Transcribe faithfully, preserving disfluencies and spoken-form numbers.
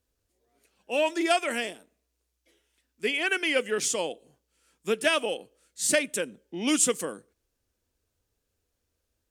On the other hand, the enemy of your soul, the devil, Satan, Lucifer,